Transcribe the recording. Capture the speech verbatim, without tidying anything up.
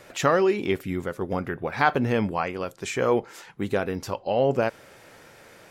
Charlie, if you've ever wondered what happened to him, why he left the show, we got into all that.